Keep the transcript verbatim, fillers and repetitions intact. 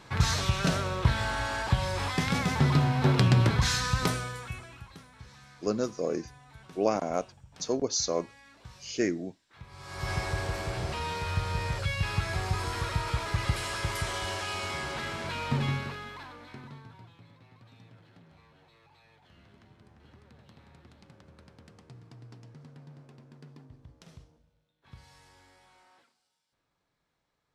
Blynyddoedd, gwlad tywysog, lliw.